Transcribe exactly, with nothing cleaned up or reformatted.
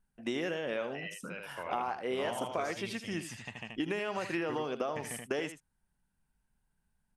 É um... Essa, é ah, essa Nossa, parte sim, é difícil. Sim. E nem é uma trilha longa, dá uns dez